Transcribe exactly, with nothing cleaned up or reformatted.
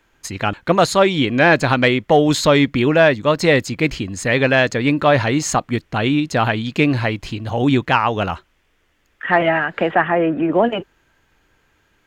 時間。咁啊，雖然咧就係未報稅表咧，如果即係自己填寫嘅咧，就應該喺十月底就係已經係填好要交噶啦。係啊，其實係如果你